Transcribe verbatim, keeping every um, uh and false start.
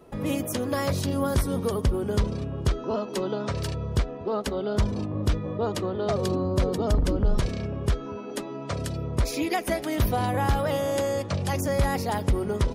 Me tonight she wants to go colo, go colo, go colo, go colo, go colo. She done take me far away, like say I shall colo.